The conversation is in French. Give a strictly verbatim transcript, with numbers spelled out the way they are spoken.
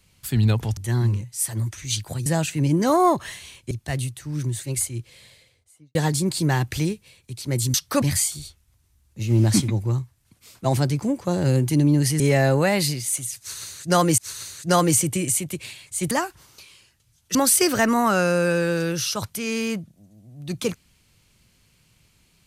féminin pour... Dingue, ça non plus, j'y croyais. Je fais, mais non. Et pas du tout, je me souviens que c'est, c'est Géraldine qui m'a appelée et qui m'a dit, merci. Je lui ai dit, merci pourquoi? Bah enfin t'es con quoi, euh, t'es nominé au César. Et euh, ouais, j'ai, c'est, pff, non mais pff, non mais c'était c'était c'est là. Je m'en sais vraiment euh, shorté de quelque